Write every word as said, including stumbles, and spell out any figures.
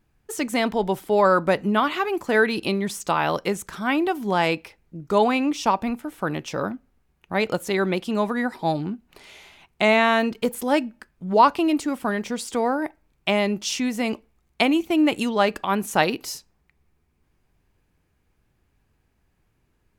This example before, but not having clarity in your style is kind of like going shopping for furniture, right? Let's say you're making over your home, and it's like walking into a furniture store and choosing anything that you like on site